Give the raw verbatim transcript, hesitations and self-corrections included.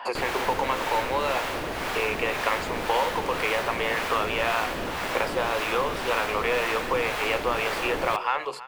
se siente un poco más cómoda, eh, que descanse un poco, porque ella también todavía, gracias a Dios y a la gloria de Dios, pues ella todavía sigue trabajando.